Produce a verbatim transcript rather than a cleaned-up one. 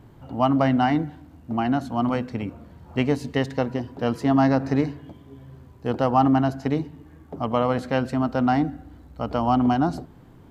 one by nine minus one by three, देखिए इसे test करके, तो एलसीएम आएगा थ्री, तो होता है वन माइनस थ्री और बराबर इसका एलसीएम आता है नाइन, तो आता है वन माइनस